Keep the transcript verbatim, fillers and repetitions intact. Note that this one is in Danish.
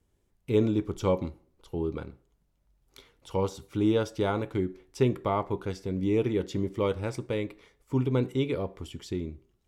Endelig på toppen, troede man. Trods flere stjernekøb, tænk bare på Christian Vieri og Jimmy Floyd Hasselbank, fulgte man ikke op på succesen.